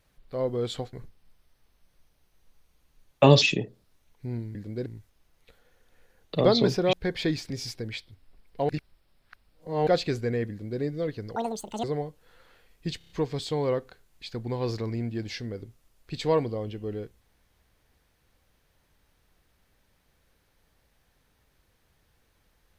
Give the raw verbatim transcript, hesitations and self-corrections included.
Daha böyle soft mu? Dans işi. Hmm, bildim derim. Ben Dans mesela olmuş. hep şey isnis istemiştim. Ama, ama kaç kez deneyebildim. Deneyebildim derken oynadım işte birkaç kez ama hiç profesyonel olarak işte buna hazırlanayım diye düşünmedim. Hiç var mı daha önce böyle?